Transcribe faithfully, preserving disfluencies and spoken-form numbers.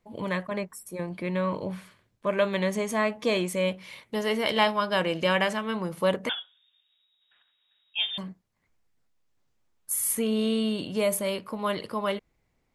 una conexión que uno, uf, por lo menos esa que dice, no sé, si la de Juan Gabriel de Abrázame muy fuerte. Sí, y ese como el, como el